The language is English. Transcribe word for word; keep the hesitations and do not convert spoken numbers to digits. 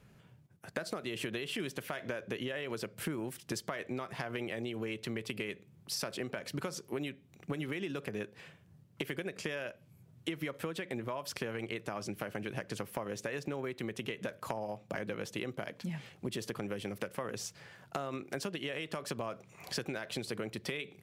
That's not the issue. The issue is the fact that the E I A was approved despite not having any way to mitigate such impacts. Because when you when you really look at it, if you're going to clear, if your project involves clearing eight thousand five hundred hectares of forest, there is no way to mitigate that core biodiversity impact, yeah. which is the conversion of that forest. Um, and so the E I A talks about certain actions they're going to take.